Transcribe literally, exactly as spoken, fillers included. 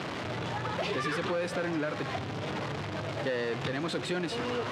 Que sí se puede estar en el arte, que tenemos opciones.